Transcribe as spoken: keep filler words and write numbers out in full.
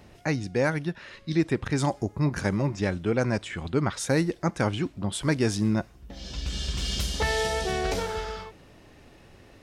Iceberg, il était présent au Congrès mondial de la nature de Marseille, interview dans ce magazine.